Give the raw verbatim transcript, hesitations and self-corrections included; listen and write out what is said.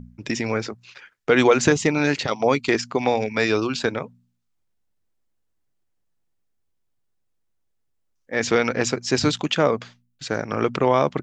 Tantísimo eso. Pero igual ustedes tienen el chamoy, que es como medio dulce, ¿no? Eso, eso, eso he escuchado. O sea, no lo he probado